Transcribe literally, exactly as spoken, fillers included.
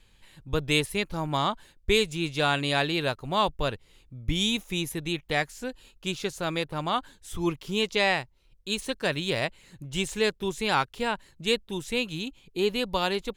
बदेसें थमां भेजी जाने आह्‌ली रकमा उप्पर बीह् फीसदी टैक्स किश समें थमां सुर्खियें च ऐ, इस करियै जिसलै तुसें आखेआ जे तुसें गी एह्दे बारे च